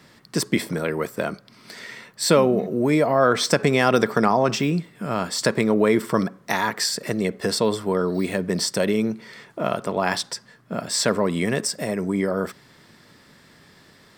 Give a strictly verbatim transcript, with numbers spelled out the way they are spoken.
just be familiar with them. So mm-hmm. we are stepping out of the chronology, uh, stepping away from Acts and the epistles where we have been studying uh, the last uh, several units, and we are